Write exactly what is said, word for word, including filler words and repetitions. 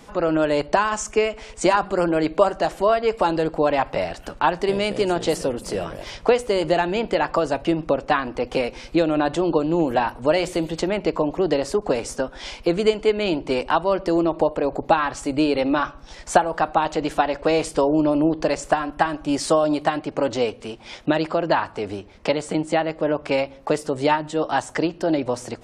aprono le tasche, si aprono i portafogli quando il cuore è aperto, altrimenti non c'è soluzione. Questa è veramente la cosa più importante, che io non aggiungo nulla, vorrei semplicemente concludere su questo. Evidentemente a volte uno può preoccuparsi, dire ma sarò capace di fare questo, uno nutre tanti sogni, tanti progetti, ma ricordatevi che l'essenziale è quello che questo viaggio ha scritto nei vostri cuori.